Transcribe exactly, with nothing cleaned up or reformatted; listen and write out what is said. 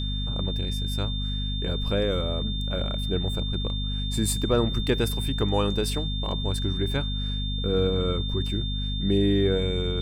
à m'intéresser à ça, et après euh, à, à finalement faire prépa. C'est, c'était pas non plus catastrophique comme orientation par rapport à ce que je voulais faire, euh, quoique, mais euh,